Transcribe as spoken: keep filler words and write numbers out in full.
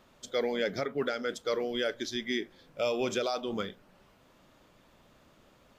करूं या घर को डैमेज करूं या किसी की वो जला दूं मैं।